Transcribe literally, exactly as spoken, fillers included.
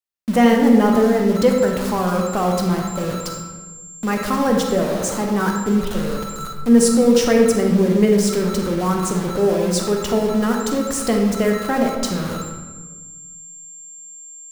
Then another and a different horror fell to my fate. My college bills had not been paid, and the school tradesmen who administered to the wants of the boys were told not to extend their credit to me.